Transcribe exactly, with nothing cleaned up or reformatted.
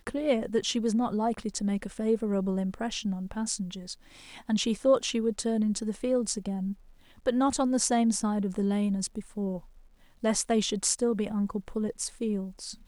clear that she was not likely to make a favourable impression on passengers, and she thought she would turn into the fields again, but not on the same side of the lane as before, lest they should still be Uncle Pullet's fields,